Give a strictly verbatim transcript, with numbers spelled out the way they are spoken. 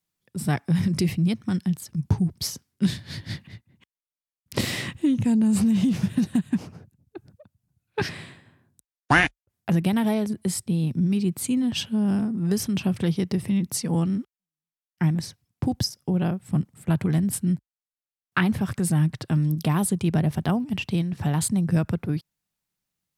sag, definiert man als Pups? Ich kann das nicht. Also generell ist die medizinische, wissenschaftliche Definition eines Pups oder von Flatulenzen einfach gesagt, ähm, Gase, die bei der Verdauung entstehen, verlassen den Körper durch